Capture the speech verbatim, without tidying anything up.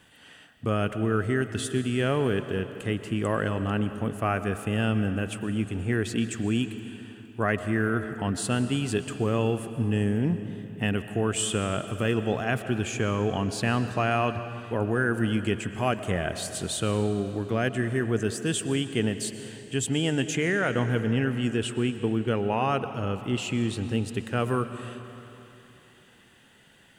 But we're here at the studio at, at K T R L ninety point five F M, and that's where you can hear us each week, right here on Sundays at twelve noon, and of course uh, available after the show on SoundCloud or wherever you get your podcasts. So we're glad you're here with us this week, and it's just me in the chair. I don't have an interview this week, but we've got a lot of issues and things to cover.